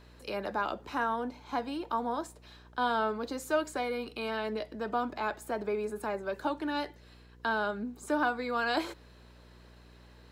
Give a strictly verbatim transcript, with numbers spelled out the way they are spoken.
and about a pound heavy almost, um, which is so exciting. And the Bump app said the baby is the size of a coconut, um, so however you want to